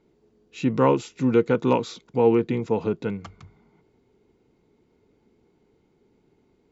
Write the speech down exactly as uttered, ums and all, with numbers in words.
She browsed through the catalogues while waiting for her turn